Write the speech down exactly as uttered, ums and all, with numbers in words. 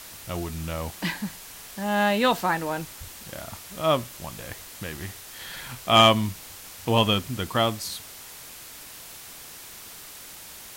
I wouldn't know. uh, you'll find one. Yeah, uh, one day, maybe. Um, well, the, the crowd's